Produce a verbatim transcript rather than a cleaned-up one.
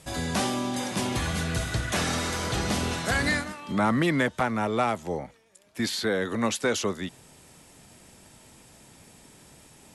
Να μην επαναλάβω τις γνωστές οδηγίες.